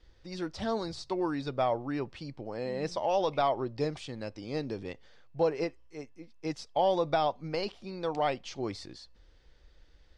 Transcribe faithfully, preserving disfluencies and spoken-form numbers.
these are telling stories about real people, and it's all about redemption at the end of it. But it, it it's all about making the right choices.